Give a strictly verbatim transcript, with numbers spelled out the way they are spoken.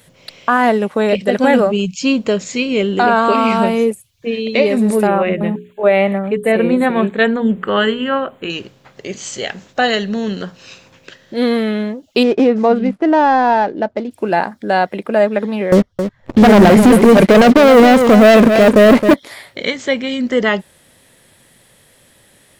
Ah, el Que jue- está del con los juego. bichitos, sí, el de los juegos. Ay, sí, Es ese muy estaba muy bueno. bueno. Que Sí, termina sí. mostrando un código y, y se apaga el mundo. Mm, ¿y, y vos Sí. viste la, la película, la película de Black Mirror? Bueno, la Bueno, la hiciste hiciste porque no porque no podía podía escoger qué escoger qué hacer. hacer. Esa que es interactiva